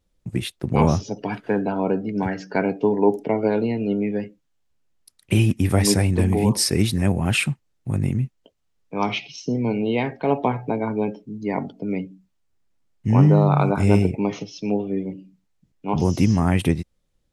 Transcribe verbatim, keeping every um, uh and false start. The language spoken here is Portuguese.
Visto, Nossa, boa. essa parte é da hora demais, cara. Eu tô louco pra ver ela em anime, velho. E, e vai sair em Muito boa. dois mil e vinte e seis, né? Eu acho. O anime. Eu acho que sim, mano. E é aquela parte da garganta do diabo também. Quando a, a Hum, garganta é começa a se mover, velho. bom Nossa. demais, doido.